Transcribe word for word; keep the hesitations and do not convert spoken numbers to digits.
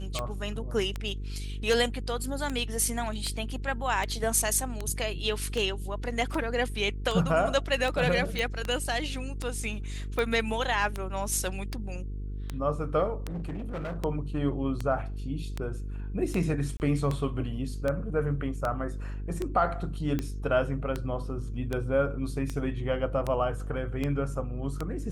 tipo, Nossa, vendo o clipe. E eu lembro que todos os meus amigos, assim, não, a gente tem que ir pra boate, dançar essa música. E eu fiquei, eu vou aprender a coreografia. E todo mundo aprendeu a coreografia pra dançar junto, assim. Foi memorável, nossa, muito bom. Nossa, é tão incrível, né? Como que os artistas, nem sei se eles pensam sobre isso, né? Eles devem pensar, mas esse impacto que eles trazem para as nossas vidas, né? Não sei se a Lady Gaga estava lá escrevendo essa música, nem sei